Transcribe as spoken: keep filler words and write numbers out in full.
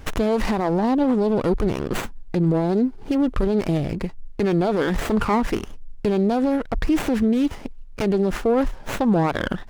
Dove had a lot of little openings. In one, he would put an egg. In another, some coffee. In another, a piece of meat. And in the fourth, some water.